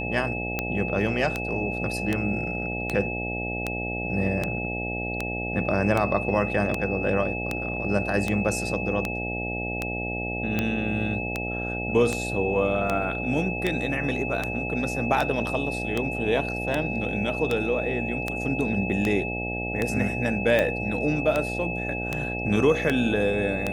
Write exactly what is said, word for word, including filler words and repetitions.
يعني يبقى يوم يخت وفي نفس اليوم كده ن- نبقى نلعب اكوا بارك يعني او كده، ولا ايه رأيك؟ ولا ولا انت عايز يوم بس صد رد؟ مم. بص، هو ممكن نعمل ايه بقى؟ ممكن مثلا بعد ما نخلص اليوم في اليخت، فاهم، ن- ناخد اللي هو ايه اليوم في الفندق من بالليل، بحيث ان امم احنا نبات، نقوم بقى الصبح نروح ال